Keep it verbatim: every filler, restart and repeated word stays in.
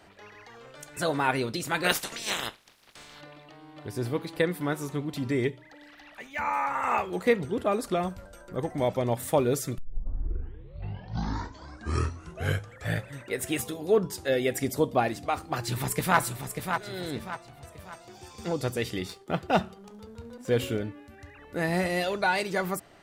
So, Mario, diesmal gehörst du mir. Willst du jetzt wirklich kämpfen? Meinst du, das ist eine gute Idee? Ja, okay, gut, alles klar. Mal gucken, ob er noch voll ist. Jetzt gehst du rund. Äh, jetzt geht's rund, weil ich mach, mach dich auf was Gefahr, auf was Gefahr, auf was Gefahr, auf was Gefahr. Oh, tatsächlich. Sehr schön. Äh, oh nein, ich habe was...